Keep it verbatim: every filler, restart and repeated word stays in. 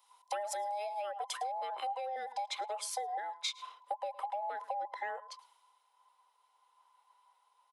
There's a war between them and they loved each other so much that they could never fall apart.